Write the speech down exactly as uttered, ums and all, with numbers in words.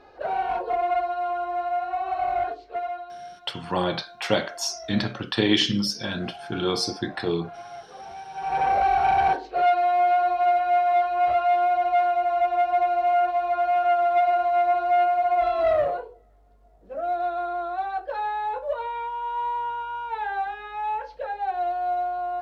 To write tracts, interpretations, and philosophical